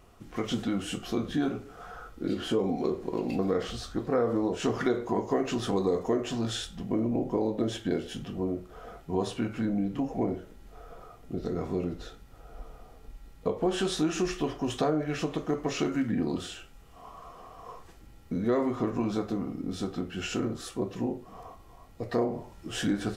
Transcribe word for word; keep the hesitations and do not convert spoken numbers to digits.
Прочитываю псалтирь, и все монашеское правило. Все, хлеб кончился, вода кончилась. Думаю, ну, голодной смерти. Думаю, Господи, прими дух мой. Мне так говорит. А после слышу, что в кустарнике что-то такое пошевелилось. Я выхожу из этой, из этой пещеры, смотрю, а там светят